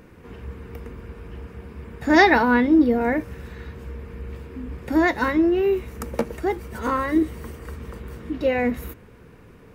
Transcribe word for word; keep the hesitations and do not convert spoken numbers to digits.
Put on your put on your put on your